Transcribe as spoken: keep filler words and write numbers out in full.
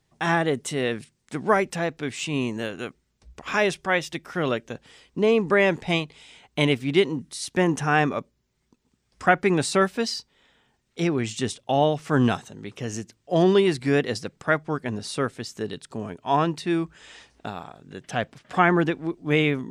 additive, the right type of sheen, the, the highest priced acrylic, the name brand paint. And if you didn't spend time uh, prepping the surface, it was just all for nothing, because it's only as good as the prep work and the surface that it's going onto, uh, the type of primer that we